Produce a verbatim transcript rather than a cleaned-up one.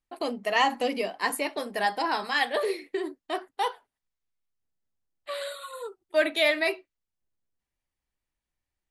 Contratos, yo hacía contratos a mano, porque él me